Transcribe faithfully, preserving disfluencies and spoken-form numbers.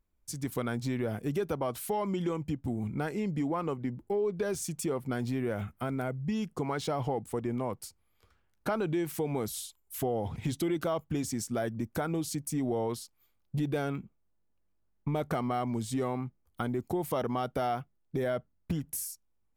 city for Nigeria. E get about four million people. Na im be one of the oldest city of Nigeria and a big commercial hub for the north. Kano dey famous for historical places like the Kano City Walls, Gidan Makama Museum, and the Kofar Mata, their pits.